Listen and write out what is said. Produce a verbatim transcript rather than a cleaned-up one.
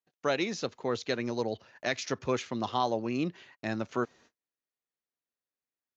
Freddy's, of course, getting a little extra push from the Halloween and the first